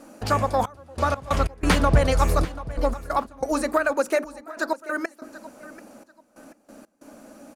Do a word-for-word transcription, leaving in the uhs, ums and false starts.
Tropical, biological, beating up any obstacle, obstacle, obstacle, oozing credit was capable, scary